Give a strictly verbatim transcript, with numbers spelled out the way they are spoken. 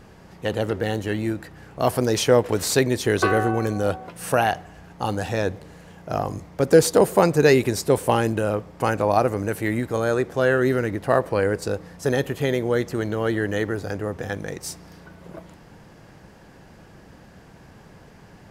You had to have a banjo uke. Often they show up with signatures of everyone in the frat on the head. Um, but they're still fun today. You can still find, uh, find a lot of them. And if you're a ukulele player or even a guitar player, it's, a, it's an entertaining way to annoy your neighbors and or bandmates.